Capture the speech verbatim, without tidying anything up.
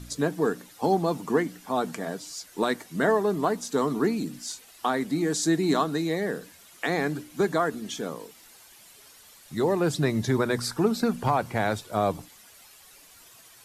Network, home of great podcasts like Marilyn Lightstone Reads, Idea City on the Air, and The Garden Show. You're listening to an exclusive podcast of